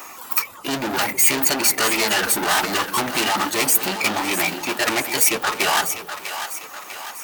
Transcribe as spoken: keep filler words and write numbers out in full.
I due, senza distogliere lo sguardo, compivano gesti e movimenti per mettersi a proprio agio.